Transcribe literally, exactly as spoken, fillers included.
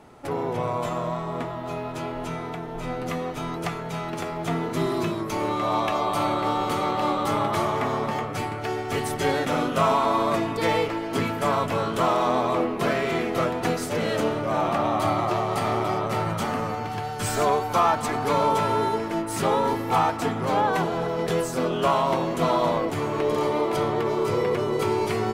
It's been a long day, we've come a long way, but we still run. So far to go, so far to go, it's a long, long